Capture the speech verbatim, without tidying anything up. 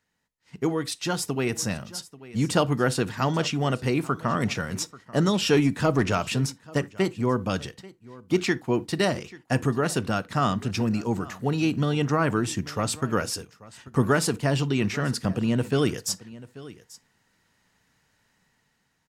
It works just the way it sounds. You tell Progressive how much you want to pay for car insurance, and they'll show you coverage options that fit your budget. Get your quote today at Progressive dot com to join the over twenty-eight million drivers who trust Progressive. Progressive Casualty Insurance Company and Affiliates.